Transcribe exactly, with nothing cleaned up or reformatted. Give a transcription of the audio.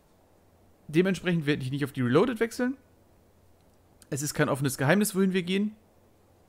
Dementsprechend werde ich nicht auf die Reloaded wechseln. Es ist kein offenes Geheimnis, wohin wir gehen.